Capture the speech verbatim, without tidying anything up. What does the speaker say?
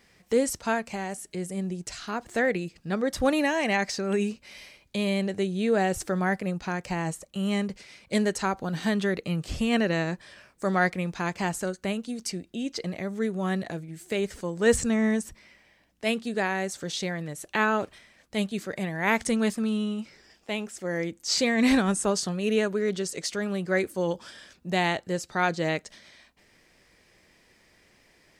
This podcast is in the top thirty, number twenty-nine actually, in the U S for marketing podcasts and in the top one hundred in Canada for marketing podcasts. So thank you to each and every one of you faithful listeners. Thank you guys for sharing this out. Thank you for interacting with me. Thanks for sharing it on social media. We're just extremely grateful that this project